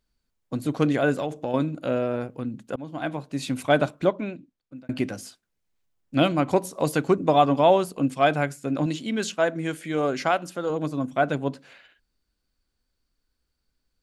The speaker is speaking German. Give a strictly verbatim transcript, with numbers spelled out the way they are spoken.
Und so konnte ich alles aufbauen. Äh, und da muss man einfach sich am Freitag blocken und dann geht das. Ne? Mal kurz aus der Kundenberatung raus und freitags dann auch nicht E-Mails schreiben hier für Schadensfälle oder irgendwas, sondern Freitag wird